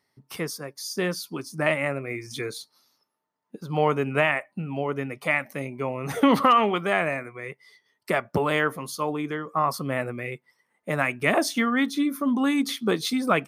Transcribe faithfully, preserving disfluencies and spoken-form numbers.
Kiss X Sis, which that anime is just is more than that, more than the cat thing going wrong with that anime. Got Blair from Soul Eater, awesome anime. And I guess Yurichi from Bleach, but she's like